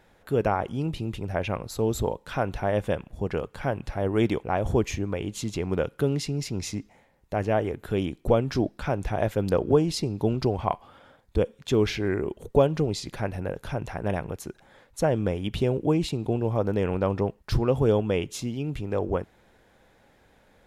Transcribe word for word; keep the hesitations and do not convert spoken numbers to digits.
各大音频平台上搜索看台 F M 或者看台 Radio 来获取每一期节目的更新信息。大家也可以关注看台 F M 的微信公众号，对，就是观众席看台的看台那两个字。在每一篇微信公众号的内容当中，除了会有每期音频的文